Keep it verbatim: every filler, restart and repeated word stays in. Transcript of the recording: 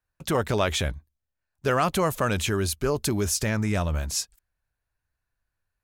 Outdoor Collection. Their outdoor furniture is built to withstand the elements,